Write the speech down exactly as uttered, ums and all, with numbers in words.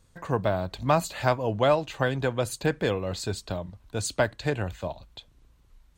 acrobat must have a well-trained vestibular system, the spectator thought.